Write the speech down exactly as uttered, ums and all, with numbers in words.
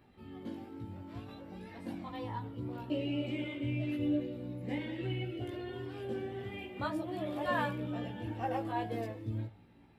Basta pa kaya ang iba. Masok din ka. Father.